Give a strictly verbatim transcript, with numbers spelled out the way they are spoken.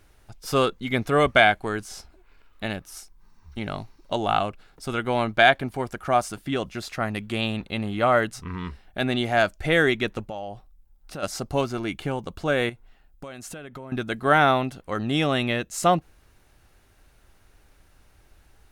So you can throw it backwards, and it's, you know, allowed. So they're going back and forth across the field just trying to gain any yards. Mm-hmm. And then you have Perry get the ball to supposedly kill the play, but instead of going to the ground or kneeling it, some